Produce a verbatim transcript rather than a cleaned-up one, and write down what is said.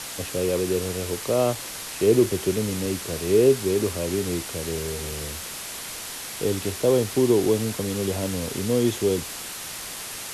מה שהיה בדרך רחוקה, שאלו פטורים מיני caret, ואלו חייבים להיקרא. El que estaba impuro o en un camino lejano y no hizo el